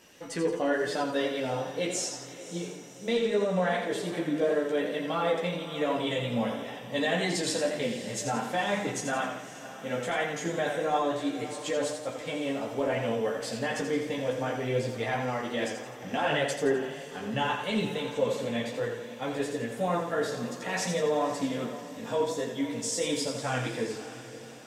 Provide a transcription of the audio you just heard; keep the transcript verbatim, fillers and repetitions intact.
two apart or something, you know, it's, you, maybe a little more accuracy could be better, but in my opinion, you don't need any more than that. And that is just an opinion. It's not fact, it's not, you know, tried and true methodology, it's just opinion of what I know works. And that's a big thing with my videos, if you haven't already guessed. I'm not an expert, I'm not anything close to an expert, I'm just an informed person that's passing it along to you in hopes that you can save some time, because